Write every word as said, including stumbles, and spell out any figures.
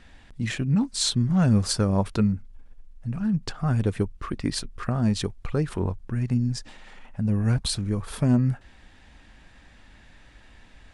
You should not smile so often, and I am tired of your pretty surprise, your playful upbraidings, and the raps of your fan.